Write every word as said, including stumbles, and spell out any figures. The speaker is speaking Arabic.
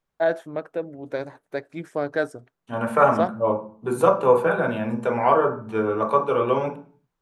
قاعد في مكتب وتحت تكييف وهكذا. انا فاهمك، صح. اه بالظبط. هو فعلا يعني انت معرض لا قدر الله